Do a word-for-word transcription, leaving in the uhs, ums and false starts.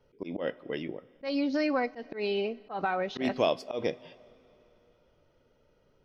work where you work? They usually work the three twelve-hour shifts. Three twelves. Okay.